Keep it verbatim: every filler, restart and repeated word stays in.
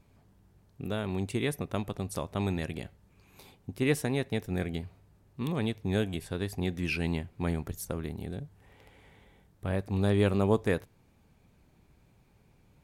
Да, ему интересно, там потенциал, там энергия. Интереса нет, нет энергии. Ну, а нет энергии, соответственно, нет движения в моем представлении, да. Поэтому, наверное, вот это.